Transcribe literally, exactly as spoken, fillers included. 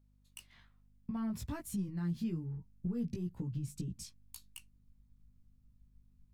Mount Patti na hill wey dey Kogi State.